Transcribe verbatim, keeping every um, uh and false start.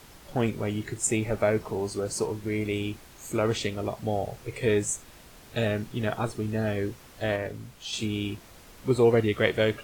point where you could see her vocals were sort of really flourishing a lot more, because um, you know, as we know, um, she was already a great vocal